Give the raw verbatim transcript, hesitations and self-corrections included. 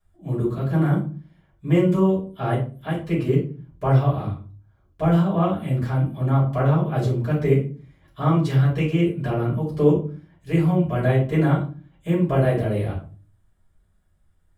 ᱩᱰᱩᱠ ᱟᱠᱟᱱᱟ ᱢᱮᱱᱫᱚ ᱟᱡ ᱟᱡ ᱛᱮᱜᱮ ᱯᱟᱲᱦᱟᱣ ᱟ ᱯᱟᱲᱦᱟᱣ ᱟ ᱮᱱᱠᱷᱟᱱ ᱚᱱᱟ ᱯᱟᱲᱦᱟᱣ ᱟᱸᱡᱚᱢ ᱠᱟᱛᱮ ᱟᱢ ᱡᱟᱦᱟᱸ ᱛᱮᱜᱮ ᱫᱟᱬᱟᱱ ᱚᱠᱛᱚ ᱨᱮᱦᱚᱸᱢ ᱵᱟᱰᱟᱭ ᱛᱮᱱᱟᱜ ᱮᱢ ᱵᱟᱰᱟᱭ ᱫᱟᱲᱮᱭᱟᱜ ᱟ ᱾